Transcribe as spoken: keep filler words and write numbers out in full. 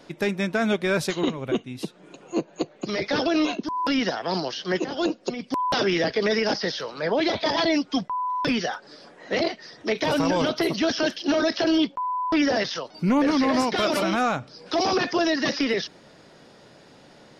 Está intentando quedarse con uno gratis. Me cago en mi puta vida, vamos. Me cago en mi puta vida que me digas eso. Me voy a cagar en tu puta vida. ¿Eh? Me cago en... No te, yo eso no lo he hecho en mi puta vida eso. No, Pero no, no, no, para, para nada. ¿Cómo me puedes decir eso?